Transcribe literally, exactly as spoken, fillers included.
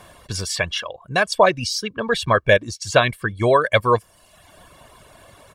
is essential. And that's why the Sleep Number smart bed is designed for your ever